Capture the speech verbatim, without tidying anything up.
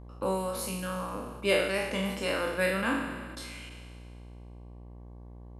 o si no pierdes tienes que devolver una.